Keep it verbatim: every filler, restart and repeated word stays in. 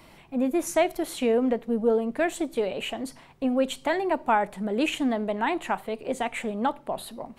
And it is safe to assume that we will incur situations in which telling apart malicious and benign traffic is actually not possible.